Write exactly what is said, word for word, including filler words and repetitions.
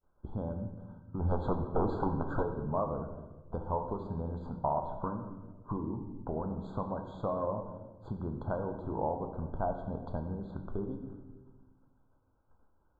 him who had so boastfully betrayed the mother, the helpless and innocent offspring, who, born in so much sorrow, seemed entitled to all the compassionate tenderness of pity?